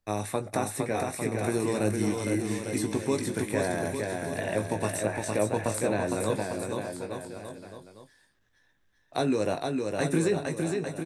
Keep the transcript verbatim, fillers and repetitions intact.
Ah, Ah, fantastica, che non fantastica, vedo che l'ora non vedo l'ora di, di, di di, di sottoporti perché sottoporti perché è un po' è un po' pazzesca, è un po' pazzesca, è un po' pazzerella, no? pazzerella, no? Allora, Allora, hai allora, presente, hai hai presente? presente